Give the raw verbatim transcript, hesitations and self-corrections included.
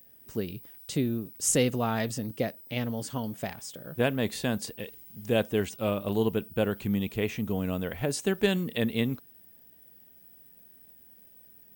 to save lives and get animals home faster. That makes sense, that there's a, a little bit better communication going on there. Has there been an increase